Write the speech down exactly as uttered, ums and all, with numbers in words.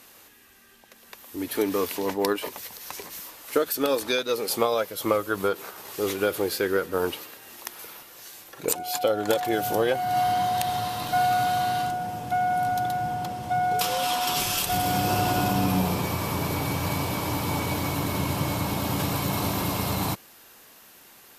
in between both floorboards. Truck smells good, doesn't smell like a smoker, but those are definitely cigarette burns. Go ahead and start it up here for you.